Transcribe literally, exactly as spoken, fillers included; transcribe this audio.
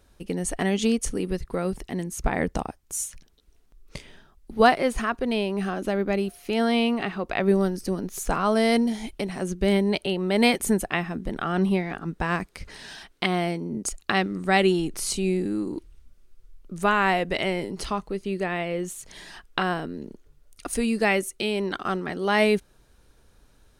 taking this energy to leave with growth and inspired thoughts. What is happening? How's everybody feeling? I hope everyone's doing solid. It has been a minute since I have been on here. I'm back and I'm ready to vibe and talk with you guys, um, fill you guys in on my life.